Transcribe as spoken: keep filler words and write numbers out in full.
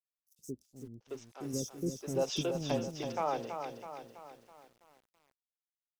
Das Schiff heißt Titanic.